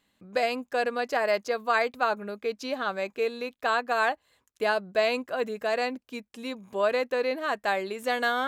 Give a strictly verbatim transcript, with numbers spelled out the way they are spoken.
Bank कर्मचाऱ्याचे वायट वागणुकेची हांवें केल्ली कागाळ त्या बँक अधिकाऱ्यान कितली बरे तरेन हाताळ्ळी जाणा.